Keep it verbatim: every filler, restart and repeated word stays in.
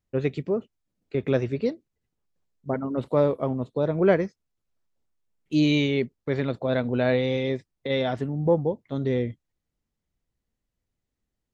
Los equipos que clasifiquen van a unos, cua- a unos cuadrangulares y pues en los cuadrangulares eh, hacen un bombo donde